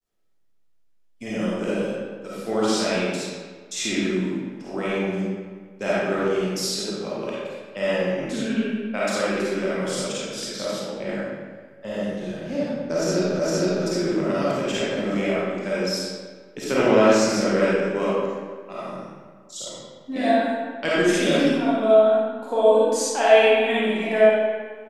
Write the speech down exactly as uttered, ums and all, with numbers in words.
you know, the, the foresight to bring that brilliance to the public. And mm-hmm. that's why these two was such a successful pair. And uh, yeah, that's a, that's, a, that's a good one. I'll have to check the movie out because it's been a while since I read the book. Um, so, yeah. I appreciate it. I have a quote. I, I think that